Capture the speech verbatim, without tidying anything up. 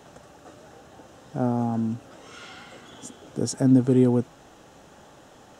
Um, let's end the video with